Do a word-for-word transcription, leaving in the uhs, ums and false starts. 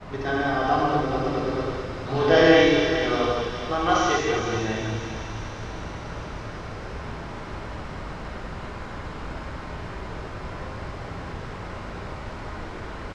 Bir tane adam model lan nasıl yapıyorsun yani?